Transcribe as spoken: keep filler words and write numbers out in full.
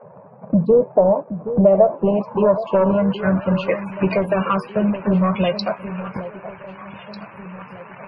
DuPont never played the Australian Championship because her husband would not let her.